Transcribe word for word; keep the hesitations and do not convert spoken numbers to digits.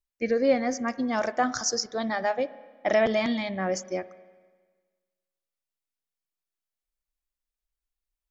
Dirudienez, makina horretan jaso zituen Nadabe errebeldeen lehen abestiak.